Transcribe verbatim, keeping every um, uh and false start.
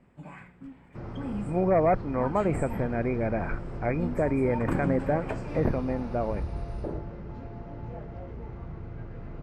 Muga bat normalizatzen ari gara, agintarien esanetan ez omen dagoen.